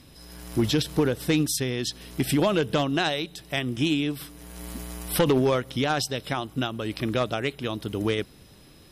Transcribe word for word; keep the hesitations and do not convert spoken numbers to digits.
We just put a thing says, if you want to donate and give for the work, here's the account number. You can go directly onto the web.